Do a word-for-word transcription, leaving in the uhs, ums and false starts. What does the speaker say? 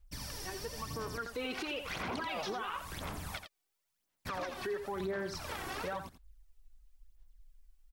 That's one for reverse D D T. Leg drop. For like three or four years, you know.